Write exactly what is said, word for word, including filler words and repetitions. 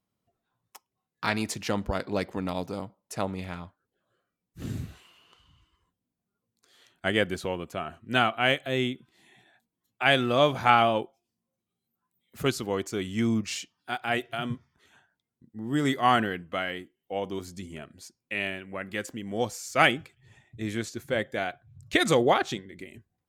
I need to jump right like Ronaldo. Tell me how. I get this all the time. Now, I, I, I love how, first of all, it's a huge, I, I, I'm really honored by all those D Ms. And what gets me more psyched is just the fact that kids are watching the game.